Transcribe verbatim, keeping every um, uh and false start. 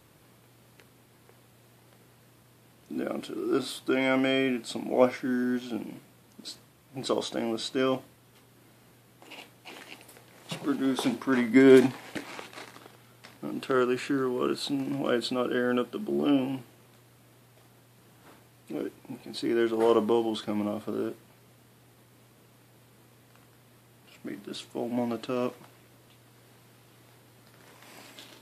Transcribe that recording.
Down to this thing I made. It's some washers, and it's, it's all stainless steel. It's producing pretty good. Not entirely sure what it's why it's not airing up the balloon. But you can see there's a lot of bubbles coming off of it. Just made this foam on the top.